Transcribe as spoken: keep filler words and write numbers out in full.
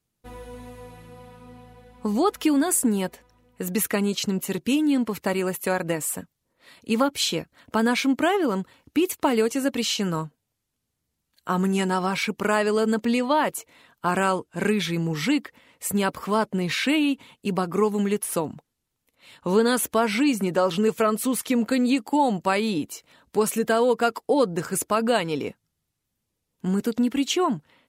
«Водки у нас нет», — с бесконечным терпением повторила стюардесса. «И вообще, по нашим правилам, пить в полете запрещено». «А мне на ваши правила наплевать», — орал рыжий мужик с необхватной шеей и багровым лицом. «Вы нас по жизни должны французским коньяком поить, после того, как отдых испоганили». «Мы тут ни при чем»,